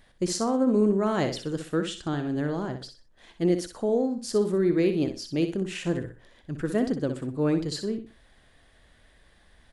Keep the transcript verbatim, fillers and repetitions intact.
They saw the moon rise for the first time in their lives, and its cold, silvery radiance made them shudder and prevented them from going to sleep.